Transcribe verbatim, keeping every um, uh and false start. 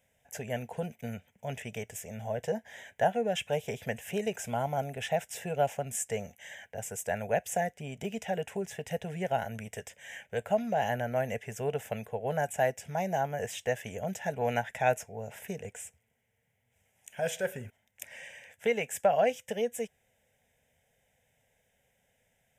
zu Ihren Kunden und wie geht es Ihnen heute? Darüber spreche ich mit Felix Marmann, Geschäftsführer von Sting. Das ist eine Website, die digitale Tools für Tätowierer anbietet. Willkommen bei einer neuen Episode von Corona-Zeit. Mein Name ist Steffi und hallo nach Karlsruhe, Felix. Hi Steffi. Felix, bei euch dreht sich